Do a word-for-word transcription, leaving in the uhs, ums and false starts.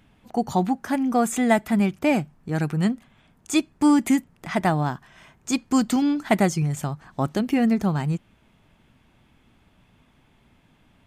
거북한 것을 나타낼 때 여러분은 찌뿌듯 하다와 찌뿌둥 하다 중에서 어떤 표현을 더 많이